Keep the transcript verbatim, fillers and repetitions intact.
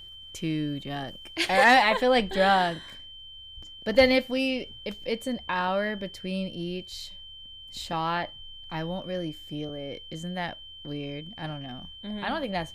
Too drunk. I, I feel like drunk. But then if we, if it's an hour between each shot, I won't really feel it. Isn't that weird? I don't know. Mm-hmm. I don't think that's